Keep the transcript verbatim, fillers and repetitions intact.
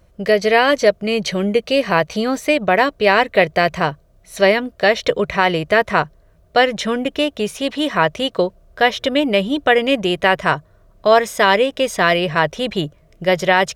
गजराज अपने झुंड के हाथियों से बड़ा प्यार करता था, स्वयं कष्ट उठा लेता था, पर झुंड के किसी भी हाथी को कष्ट में नहीं पड़ने देता था, और सारे के सारे हाथी भी, गजराज